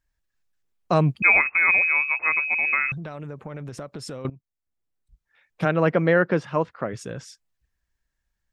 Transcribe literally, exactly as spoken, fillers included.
Um, down to the point of this episode, kind of like America's health crisis.